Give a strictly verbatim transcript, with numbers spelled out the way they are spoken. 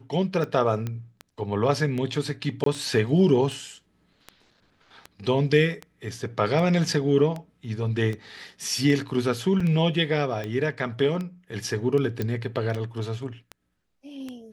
contrataban, como lo hacen muchos equipos, seguros donde este, pagaban el seguro y donde si el Cruz Azul no llegaba y era campeón, el seguro le tenía que pagar al Cruz Azul.